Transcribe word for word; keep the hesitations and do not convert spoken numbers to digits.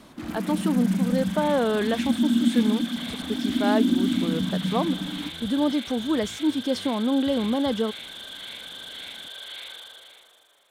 Attention, vous ne trouverez pas euh, la chanson sous ce nom sur Spotify ou autre euh, plateforme. Vous demandez pour vous la signification en anglais au manager